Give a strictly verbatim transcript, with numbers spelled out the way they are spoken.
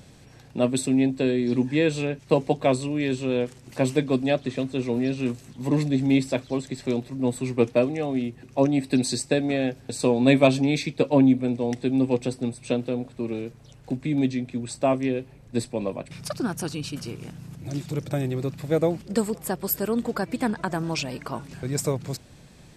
na wysuniętej rubieży. To pokazuje, że każdego dnia tysiące żołnierzy w różnych miejscach Polski swoją trudną służbę pełnią i oni w tym systemie są najważniejsi, to oni będą tym nowoczesnym sprzętem, który kupimy dzięki ustawie, dysponować. Co tu na co dzień się dzieje? Na niektóre pytania nie będę odpowiadał. Dowódca posterunku kapitan Adam Morzejko. Jest to